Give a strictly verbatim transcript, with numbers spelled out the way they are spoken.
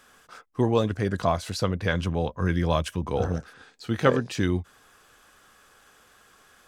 who are willing to pay the cost for some intangible or ideological goal. Uh-huh. So we covered right. two.